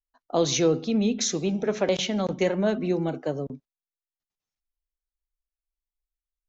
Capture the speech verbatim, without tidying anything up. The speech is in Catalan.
Els geoquímics sovint prefereixen el terme biomarcador.